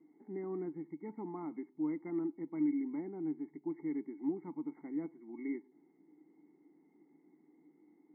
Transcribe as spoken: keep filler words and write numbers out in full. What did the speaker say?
νεοναζιστικές ομάδες που έκαναν επανειλημμένα ναζιστικούς χαιρετισμούς από τα σκαλιά της Βουλής.